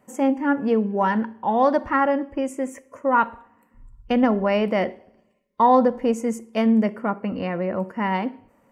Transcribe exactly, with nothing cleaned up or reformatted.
At the same time, you want all the pattern pieces cropped in a way that all the pieces in the cropping area, okay?